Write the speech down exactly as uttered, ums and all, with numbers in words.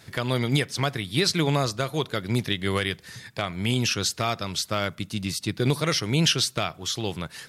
экономим. Нет, смотри, если у нас доход, как Дмитрий говорит, там меньше ста, там ста пятидесяти, ну хорошо, меньше ста условно,